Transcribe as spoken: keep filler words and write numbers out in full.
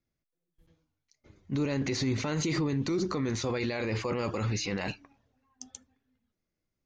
Durante su infancia y juventud comenzó a bailar de forma profesional.